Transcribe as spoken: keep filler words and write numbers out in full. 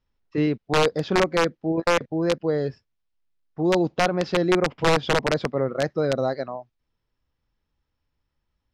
Sí, pues eso es lo que pude, pude, pues, pudo gustarme ese libro, fue solo por eso, pero el resto de verdad que no.